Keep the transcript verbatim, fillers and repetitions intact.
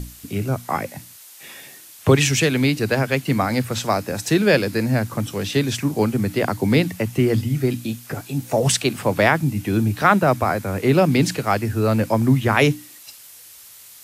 eller ej. På de sociale medier, der har rigtig mange forsvaret deres tilvalg af den her kontroversielle slutrunde med det argument, at det alligevel ikke gør en forskel for hverken de døde migrantarbejdere eller menneskerettighederne, om nu jeg